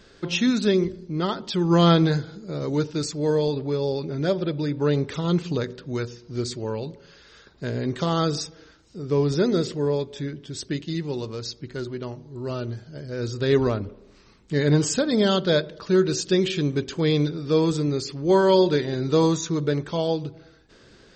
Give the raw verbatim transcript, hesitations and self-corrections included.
Choosing not to run uh, with this world will inevitably bring conflict with this world and cause those in this world to, to speak evil of us because we don't run as they run. And in setting out that clear distinction between those in this world and those who have been called